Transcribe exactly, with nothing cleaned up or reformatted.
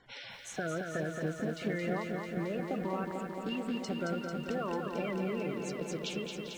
So it says this material made the blocks easy to both build and use. It's a cheat.